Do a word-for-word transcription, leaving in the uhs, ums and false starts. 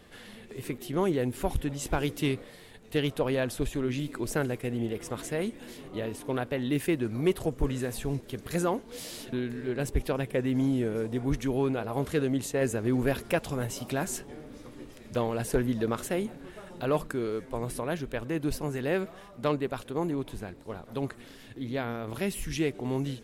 Effectivement, il y a une forte disparité territoriale, sociologique au sein de l'Académie d'Aix-Marseille. Il y a ce qu'on appelle l'effet de métropolisation qui est présent. Le, l'inspecteur d'académie des Bouches-du-Rhône, à la rentrée deux mille seize, avait ouvert quatre-vingt-six classes dans la seule ville de Marseille, alors que pendant ce temps-là, je perdais deux cents élèves dans le département des Hautes-Alpes. Voilà. Donc, il y a un vrai sujet, comme on dit,